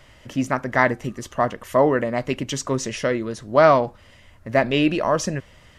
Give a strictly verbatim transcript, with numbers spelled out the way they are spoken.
He's not the guy to take this project forward, and I think it just goes to show you as well that maybe Arsene